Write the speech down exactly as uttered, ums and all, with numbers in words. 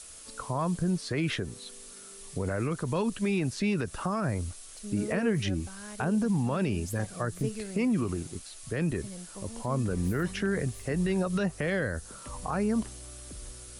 compensations. When I look about me and see the time, the energy, and the money that are continually expended upon the nurture and tending of the hair, I am